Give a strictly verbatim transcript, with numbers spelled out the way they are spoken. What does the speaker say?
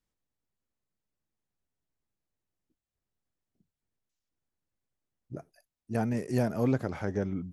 لا، يعني يعني اقول لك على حاجه.